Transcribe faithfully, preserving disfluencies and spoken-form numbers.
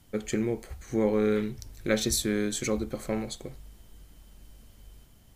actuellement pour pouvoir euh, lâcher ce, ce genre de performance, quoi.